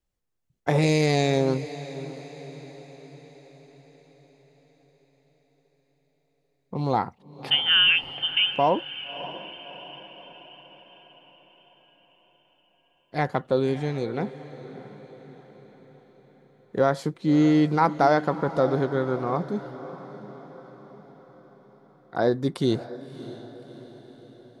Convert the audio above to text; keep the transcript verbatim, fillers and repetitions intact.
É, Vamos lá. Qual é a capital do Rio de Janeiro, né? Eu acho que Natal é a capital do Rio Grande do Norte. Aí de quê?